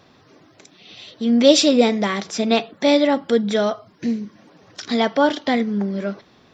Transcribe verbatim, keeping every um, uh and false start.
Invece di andarsene, Pedro appoggiò la porta al muro